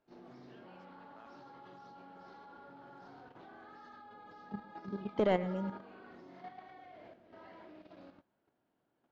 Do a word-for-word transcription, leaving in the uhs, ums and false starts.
Literalmente.